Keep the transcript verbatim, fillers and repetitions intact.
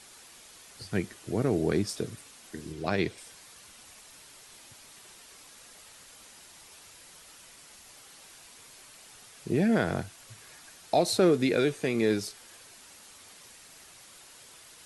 It's like, what a waste of life. Yeah. Also, the other thing is